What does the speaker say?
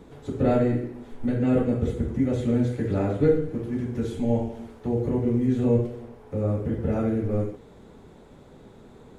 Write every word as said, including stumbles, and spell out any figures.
Se pravi, mednarodna perspektiva slovenske glasbe. Kot vidite, smo to okroglo mizo uh, pripravili v